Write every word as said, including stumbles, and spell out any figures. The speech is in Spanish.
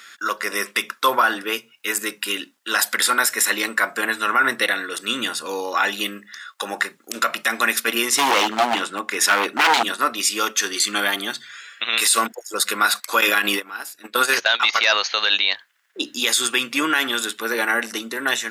lo que detectó Valve es de que las personas que salían campeones normalmente eran los niños o alguien como que un capitán con experiencia, y hay niños, ¿no? Que sabe, no niños, ¿no? dieciocho, diecinueve años, uh-huh. que son pues, los que más juegan y demás. Entonces están viciados aparte, todo el día. Y, y a sus veintiún años, después de ganar el The International,